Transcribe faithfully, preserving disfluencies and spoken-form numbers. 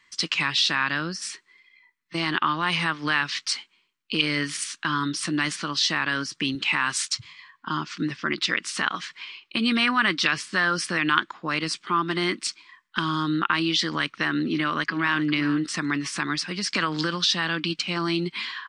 to cast shadows, then all I have left is um, some nice little shadows being cast uh, from the furniture itself. And you may want to adjust those so they're not quite as prominent. Um, I usually like them, you know, like around noon, somewhere in the summer. So I just get a little shadow detailing